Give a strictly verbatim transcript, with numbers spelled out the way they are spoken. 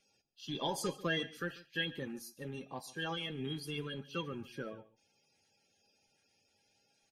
She also played Trish Jenkins in the Australian New Zealand children's show.